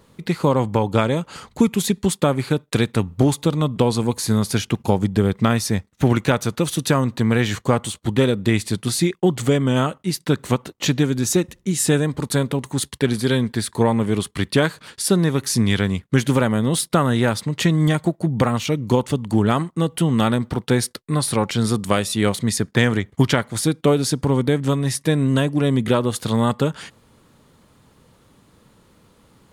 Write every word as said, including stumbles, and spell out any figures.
хора в България, които си поставиха трета бустерна доза ваксина срещу ковид деветнайсет. В публикацията в социалните мрежи, в която споделят действието си, от В М А изтъкват, че деветдесет и седем процента от хоспитализираните с коронавирус при тях са невакцинирани. Междувременно стана ясно, че няколко бранша готвят голям национален протест, насрочен за двадесет и осми септември. Очаква се той да се проведе в дванадесетте най-големи града в страната